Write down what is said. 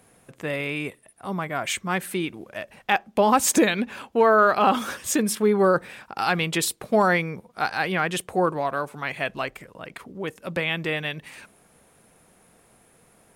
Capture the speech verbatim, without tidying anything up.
They, oh my gosh, my feet at Boston were, uh, since we were, I mean, just pouring, uh, you know, I just poured water over my head like like with abandon. And